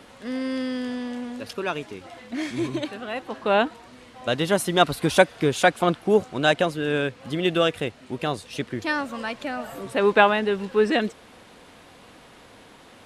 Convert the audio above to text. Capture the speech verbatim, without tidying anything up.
Mmh. La scolarité. C'est vrai, pourquoi? Bah déjà c'est bien parce que chaque, chaque fin de cours, on a quinze, euh, dix minutes de récré, ou quinze, je sais plus. quinze, on a quinze. Donc ça vous permet de vous poser un petit